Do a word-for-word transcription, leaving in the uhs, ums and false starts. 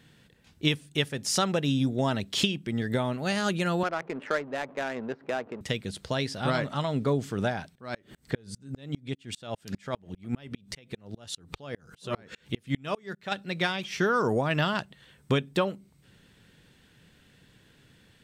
If if it's somebody you want to keep and you're going, well, you know what, I can trade that guy and this guy can take his place, I, right. don't, I don't go for that. Right. Because then you get yourself in trouble. You may be taking a lesser player. So right. if you know you're cutting a guy, sure, why not? But don't